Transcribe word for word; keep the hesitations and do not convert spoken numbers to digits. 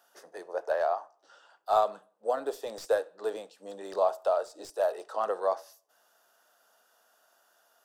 different people that they are. Um, one of the things that living in community life does is that it kind of rough